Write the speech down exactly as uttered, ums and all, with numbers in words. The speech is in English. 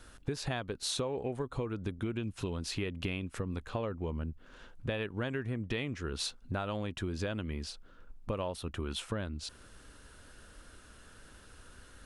This habit so overcoated the good influence he had gained from the colored woman that it rendered him dangerous not only to his enemies, but also to his friends.